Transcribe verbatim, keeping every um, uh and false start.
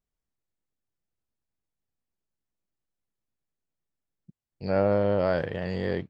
آه يعني